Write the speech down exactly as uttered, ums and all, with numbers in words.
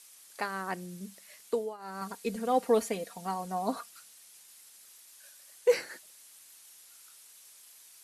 การตัว internal process ของเราเนาะ